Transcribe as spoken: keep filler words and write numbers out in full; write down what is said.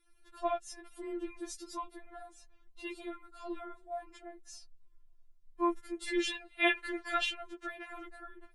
Clouds hid fleeting vistas open mouth, taking on the color of wine dregs. Both confusion and concussion of the brain had occurred.